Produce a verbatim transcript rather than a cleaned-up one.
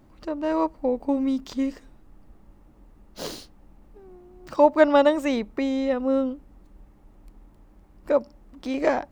จำได้ว่าผัวกูมีกิ๊กคบกันมาตั้งสี่ปีอะมึงกับกิ๊กอะ